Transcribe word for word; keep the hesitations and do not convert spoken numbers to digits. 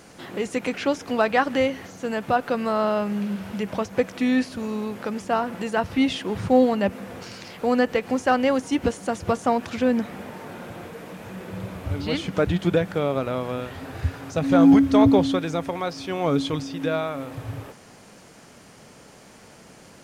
Et c'est quelque chose qu'on va garder. Ce n'est pas comme euh, des prospectus ou comme ça, des affiches. Au fond, on, a, on était concernés aussi parce que ça se passait entre jeunes. Moi, je ne suis pas du tout d'accord. Alors, euh, ça fait un bout de temps qu'on reçoit des informations euh, sur le sida. Euh.